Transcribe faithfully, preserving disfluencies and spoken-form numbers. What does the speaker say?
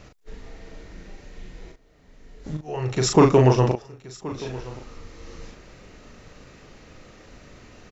гонки сколько можно сколько можно